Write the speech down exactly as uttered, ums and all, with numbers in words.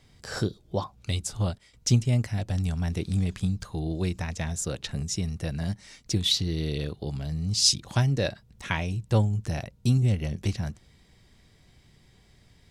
渴望。没错，今天可爱版纽曼的音乐拼图为大家所呈现的呢，就是我们喜欢的台东的音乐人，非常